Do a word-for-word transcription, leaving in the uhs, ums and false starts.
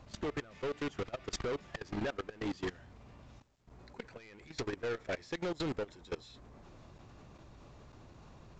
Scoping out voltage without the scope has never been easier. Quickly and easily verify signals and voltages.